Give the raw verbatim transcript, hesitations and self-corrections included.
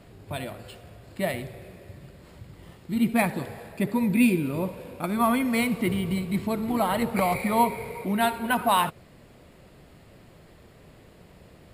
fare oggi, ok? Vi ripeto che con Grillo avevamo in mente di, di, di formulare proprio una, una parte